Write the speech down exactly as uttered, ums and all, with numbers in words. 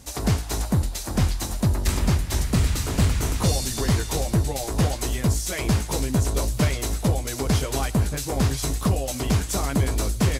Call me Raider, call me wrong, call me insane, call me Mister Fame, call me what you like, as long as you call me time and again.